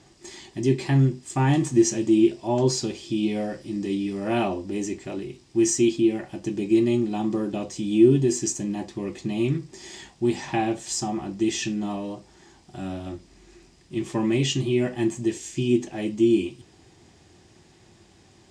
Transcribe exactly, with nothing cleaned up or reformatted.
And you can find this I D also here in the U R L. Basically, we see here at the beginning lumber dot e u, this is the network name. We have some additional uh, information here and the feed I D.